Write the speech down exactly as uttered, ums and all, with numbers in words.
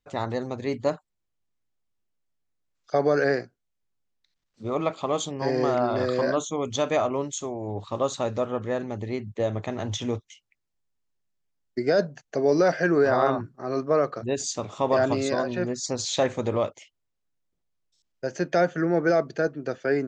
عن ريال مدريد ده. خبر ايه؟ بيقول لك خلاص ان هم ال- خلصوا جابي الونسو، خلاص هيدرب ريال مدريد مكان انشيلوتي. بجد؟ طب والله حلو يا اه، عم، على البركة. لسه الخبر يعني خلصان، شايف. لسه شايفه دلوقتي. بس انت عارف اللي هما بيلعب بتلات مدافعين،